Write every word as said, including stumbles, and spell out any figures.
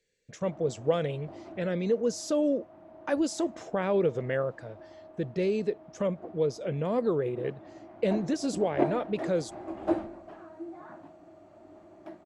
Trump was running, and I mean, it was so, I was so proud of America the day that Trump was inaugurated, and this is why, not because